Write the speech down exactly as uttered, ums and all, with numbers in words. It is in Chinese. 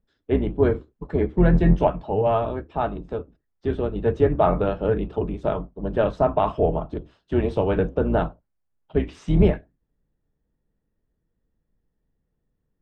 哎，你不会不可以忽然间转头啊，会怕你的，就是说你的肩膀的和你头顶上，我们叫三把火嘛，就就你所谓的灯啊，会熄灭。